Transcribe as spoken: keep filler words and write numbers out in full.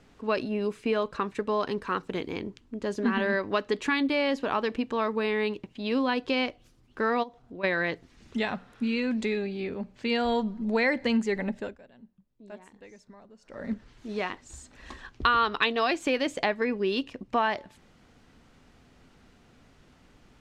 what you feel comfortable and confident in. It doesn't mm-hmm. matter what the trend is, what other people are wearing. If you like it, girl, wear it. Yeah, you do you. Feel, wear things you're going to feel good in. That's yes. the biggest moral of the story. Yes. Um, I know I say this every week, but